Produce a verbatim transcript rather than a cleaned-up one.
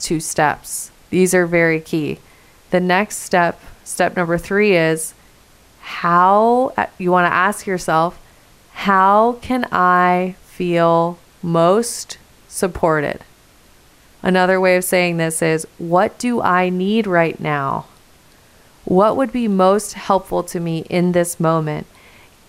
two steps. These are very key. The next step, step number three, is how you want to ask yourself, how can I feel most supported? Another way of saying this is, what do I need right now? What would be most helpful to me in this moment?